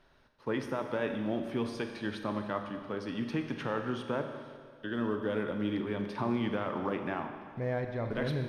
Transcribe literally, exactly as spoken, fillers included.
Place that bet. You won't feel sick to your stomach after you place it. You take the Chargers bet, you're going to regret it immediately. I'm telling you that right now. May I jump in?